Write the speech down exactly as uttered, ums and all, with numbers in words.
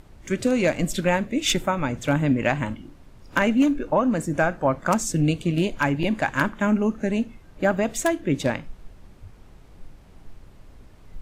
Twitter या Instagram पे शिफा माइत्रा है मेरा हैंडल। आईवीएम पे और मजेदार पॉडकास्ट सुनने के लिए आईवीएम का ऐप डाउनलोड करें या वेबसाइट पे जाएं।